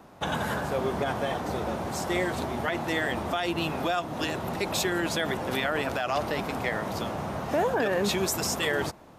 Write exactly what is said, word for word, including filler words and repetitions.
So we've got that. So the stairs will be right there, inviting, well-lit, pictures, everything. We already have that all taken care of. So good. Choose the stairs.